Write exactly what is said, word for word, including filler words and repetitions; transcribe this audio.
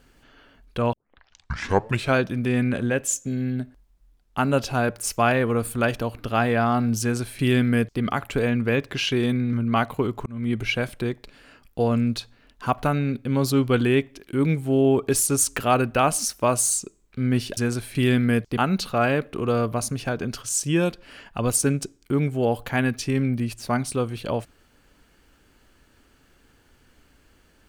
Doch ich habe mich halt in den letzten anderthalb, zwei oder vielleicht auch drei Jahren sehr, sehr viel mit dem aktuellen Weltgeschehen, mit Makroökonomie beschäftigt und habe dann immer so überlegt, irgendwo ist es gerade das, was mich sehr, sehr viel mit dem antreibt oder was mich halt interessiert, aber es sind irgendwo auch keine Themen, die ich zwangsläufig auf